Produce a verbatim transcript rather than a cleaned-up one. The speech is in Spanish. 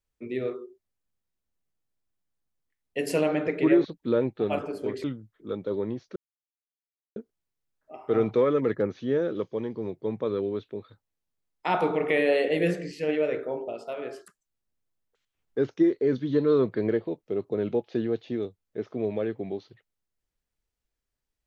Entendido. Él solamente quería curioso Plankton, es el, el antagonista. Ajá. Pero en toda la mercancía lo ponen como compa de Bob Esponja. Ah, pues porque hay veces que sí se lo lleva de compa, ¿sabes? Es que es villano de Don Cangrejo, pero con el Bob se lleva chido. Es como Mario con Bowser.